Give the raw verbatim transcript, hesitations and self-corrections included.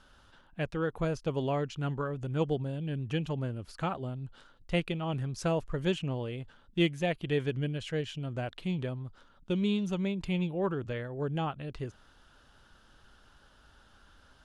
At the request of a large number of the noblemen and gentlemen of Scotland, taken on himself provisionally the executive administration of that kingdom, the means of maintaining order there were not at his